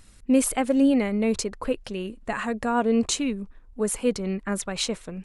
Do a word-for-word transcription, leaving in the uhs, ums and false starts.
Miss Evelina noted quickly that her garden, too, was hidden as by chiffon.